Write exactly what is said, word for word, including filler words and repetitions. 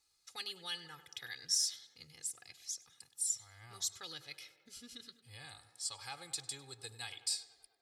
twenty-one nocturnes in his life, so that's wow. most prolific. Yeah, so having to do with the night.